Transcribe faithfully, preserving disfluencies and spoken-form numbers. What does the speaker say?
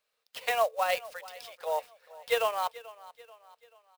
Cannot wait for it to kick off. Get on up.